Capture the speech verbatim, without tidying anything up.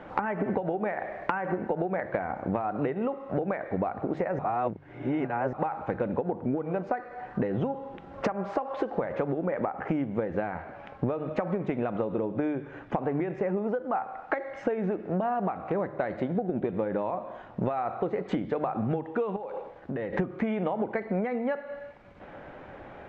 Ai cũng có bố mẹ, ai cũng có bố mẹ cả, và đến lúc bố mẹ của bạn cũng sẽ già thì bạn phải cần có một nguồn ngân sách để giúp chăm sóc sức khỏe cho bố mẹ bạn khi về già. Vâng, trong chương trình Làm Giàu Từ Đầu Tư, Phạm Thành Biên sẽ hướng dẫn bạn cách xây dựng ba bản kế hoạch tài chính vô cùng tuyệt vời đó, và tôi sẽ chỉ cho bạn một cơ hội để thực thi nó một cách nhanh nhất.